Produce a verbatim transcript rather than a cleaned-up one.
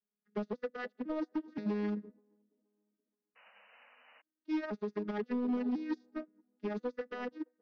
Que a sociedade humanista, que a sociedade